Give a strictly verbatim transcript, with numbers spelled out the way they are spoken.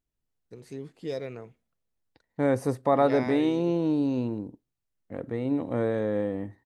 Eu não sei o que era, não. É, essas E paradas é aí, bem. É bem. É...